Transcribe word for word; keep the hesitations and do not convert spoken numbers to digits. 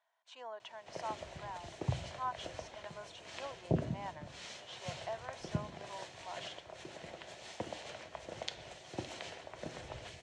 Sheila turned softly round, conscious in a most humiliating manner that she had ever so little blushed.